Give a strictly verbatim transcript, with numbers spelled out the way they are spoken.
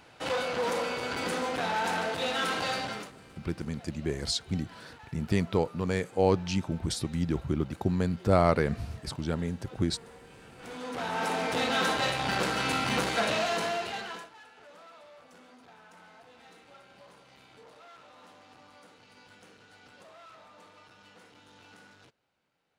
completamente diverse. Quindi l'intento non è oggi con questo video quello di commentare esclusivamente questo.